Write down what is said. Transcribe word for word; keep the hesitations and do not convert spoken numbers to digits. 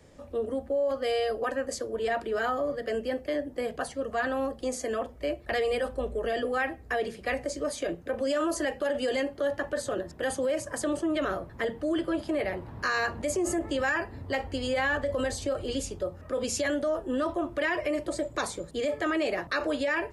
Un grupo de guardias de seguridad privados dependientes de Espacio Urbano quince Norte, Carabineros, concurrió al lugar a verificar esta situación. Repudiamos el actuar violento de estas personas, pero a su vez hacemos un llamado al público en general a desincentivar la actividad de comercio ilícito, propiciando no comprar en estos espacios y de esta manera apoyar